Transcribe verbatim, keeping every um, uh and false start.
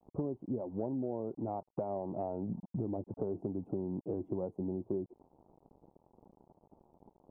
pretty much, yeah, one more knockdown on the, my comparison between Air to West and Mini Freak.